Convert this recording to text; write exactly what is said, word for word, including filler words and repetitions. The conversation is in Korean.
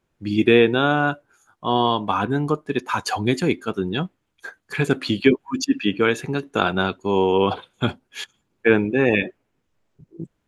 미래나 어 많은 것들이 다 정해져 있거든요. 그래서 비교 굳이 비교할 생각도 안 하고 그런데